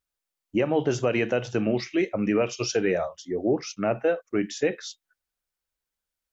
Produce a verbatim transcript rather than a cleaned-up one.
Hi ha moltes varietats de musli amb diversos cereals, iogurts, nata, fruits secs.